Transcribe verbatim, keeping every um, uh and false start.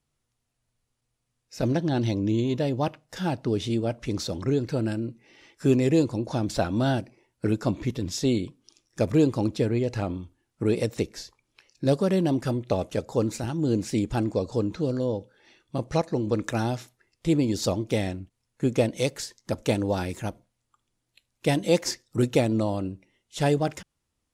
สำนักงานแห่งนี้ได้วัดค่าตัวชี้วัดเพียงสองเรื่องเท่านั้นคือในเรื่องของความสามารถหรือ competency กับเรื่องของจริยธรรมหรือ ethics แล้วก็ได้นำคำตอบจากคน สามหมื่นสี่พัน กว่าคนทั่วโลกมาพลอตลงบนกราฟที่มีอยู่สองแกนคือแกน x กับแกน y ครับแกน x หรือแกนนอนใช้วัด